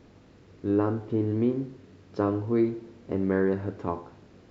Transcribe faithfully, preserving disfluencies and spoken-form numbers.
Lam Pin Min Zhang Hui and Maria Hertogh